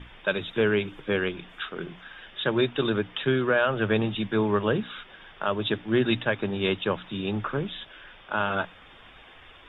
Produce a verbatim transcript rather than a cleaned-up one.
That is very, very true. So we've delivered two rounds of energy bill relief, uh, which have really taken the edge off the increase. Uh,